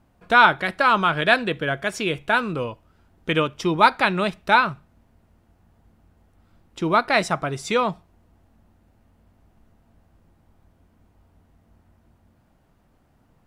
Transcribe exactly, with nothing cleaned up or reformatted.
Está, acá estaba más grande, pero acá sigue estando. Pero Chewbacca no está. Chewbacca desapareció.